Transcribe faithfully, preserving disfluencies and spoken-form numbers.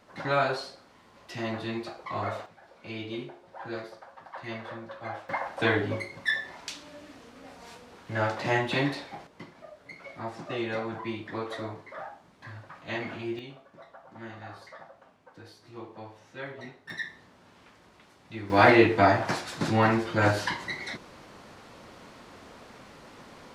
plus tangent of eighty plus tangent of thirty. Now tangent of theta would be equal to m eighty minus the slope of thirty divided by one plus